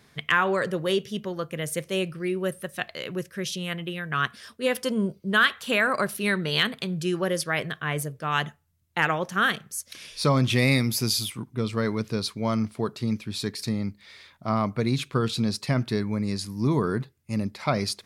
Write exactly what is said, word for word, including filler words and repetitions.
our the way people look at us, if they agree with the with Christianity or not. We have to not care or fear man and do what is right in the eyes of God at all times. So in James, this is, goes right with this, one fourteen through sixteen. Uh, but each person is tempted when he is lured and enticed